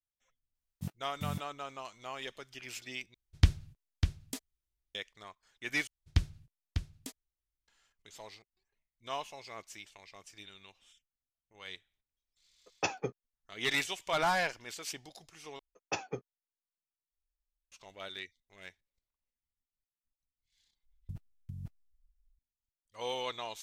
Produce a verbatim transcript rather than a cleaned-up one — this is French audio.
Non, non, non, non, non, non, il n'y a pas de grizzly. Non. Il y a des... Mais ils sont... Non, ils sont gentils. Ils sont gentils, les nounours. Oui. Alors, il y a les ours polaires, mais ça, c'est beaucoup plus au... ce qu'on va aller. Ouais. Oh non,